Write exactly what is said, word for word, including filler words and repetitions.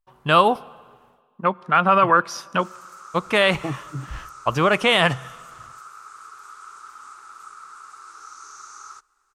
No? Nope, not how that works. Nope. Okay. I'll do what I can.